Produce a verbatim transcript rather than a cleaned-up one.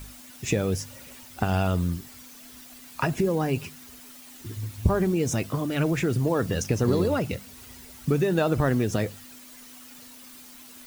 shows. Um, I feel like part of me is like, oh man, I wish there was more of this because I really mm. like it. But then the other part of me is like,